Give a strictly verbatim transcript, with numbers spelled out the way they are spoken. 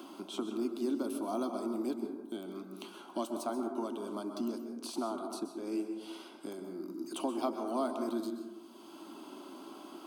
så vil det ikke hjælpe, at Foala var inde i midten. Øhm, også med tanke på, at øh, Mandia snart er tilbage. Øhm, jeg tror, vi har berørt lidt af